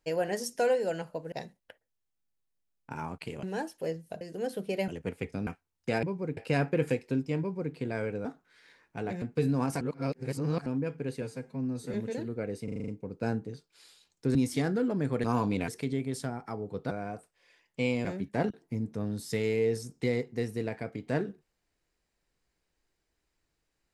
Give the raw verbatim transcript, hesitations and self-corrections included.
Eh, bueno, eso es todo lo que conozco. Pero Ah, ok, vale, más, pues, si tú me sugieres. vale, perfecto. No. Queda, porque, queda perfecto el tiempo porque la verdad, a la que Ujú, pues no vas a conocer Colombia, pero sí vas a conocer muchos ujú, lugares importantes. Entonces, iniciando lo mejor, no, mira, es que llegues a, a Bogotá, eh, ujú, capital. Entonces, de- desde la capital